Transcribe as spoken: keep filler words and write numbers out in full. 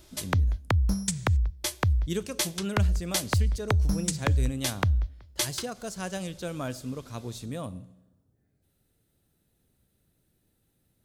이렇게 구분을 하지만 실제로 구분이 잘 되느냐? 다시 아까 사 장 일 절 말씀으로 가보시면